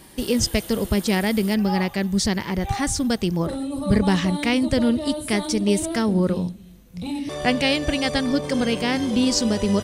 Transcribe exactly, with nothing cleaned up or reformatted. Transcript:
Inspektur upacara dengan mengenakan busana adat khas Sumba Timur berbahan kain tenun ikat jenis kaworo. Rangkaian peringatan H U T kemerdekaan di Sumba Timur